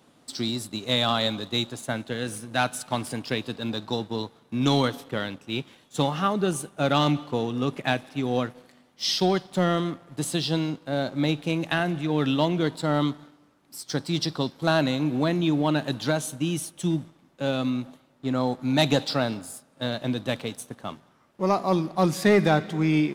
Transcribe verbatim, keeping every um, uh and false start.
industries, the A I and the data centers, that's concentrated in the global north currently. So how does Aramco look at your short-term decision uh, making and your longer-term strategical planning when you want to address these two, um, you know, mega trends uh, in the decades to come? Well, I'll, I'll say that we,